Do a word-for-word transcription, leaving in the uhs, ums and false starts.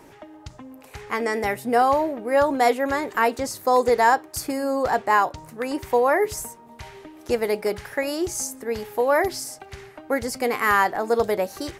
And then there's no real measurement. I just fold it up to about three-fourths. Give it a good crease, three-fourths. We're just gonna add a little bit of heat